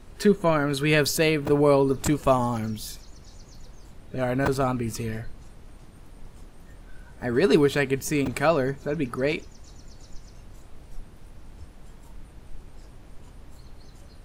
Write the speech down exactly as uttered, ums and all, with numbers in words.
Two farms. We have saved the world of two farms. There are no zombies here. I really wish I could see in color. That'd be great.